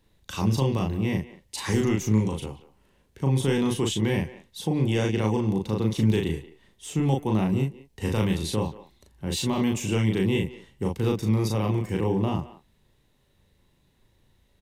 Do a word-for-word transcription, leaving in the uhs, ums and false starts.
감성 반응에 자유를 주는 거죠. 평소에는 소심해 속 이야기라고는 못하던 김대리, 술 먹고 나니 대담해지죠. 심하면 주정이 되니 옆에서 듣는 사람은 괴로우나